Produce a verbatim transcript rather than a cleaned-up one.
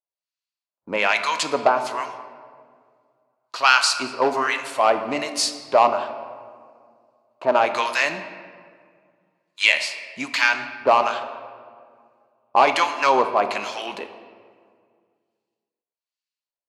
May I go to the bathroom? Class is over in five minutes, Donna. Can I go then? Yes, you can, Donna. I don't know if I can hold it.